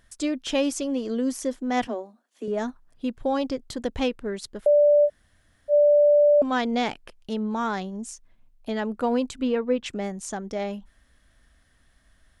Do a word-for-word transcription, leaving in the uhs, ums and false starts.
Still chasing the elusive metal, Thea, he pointed to the papers before my neck in mines, and I'm going to be a rich man someday.